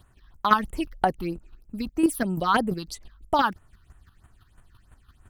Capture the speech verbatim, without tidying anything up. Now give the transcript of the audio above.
ਆਰਥਿਕ ਅਤੇ ਵਿੱਤੀ ਸੰਵਾਦ ਵਿੱਚ ਭਾਰਤ